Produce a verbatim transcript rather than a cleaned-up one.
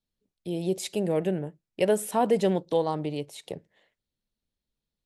Eee, yetişkin gördün mü? Ya da sadece mutlu olan bir yetişkin.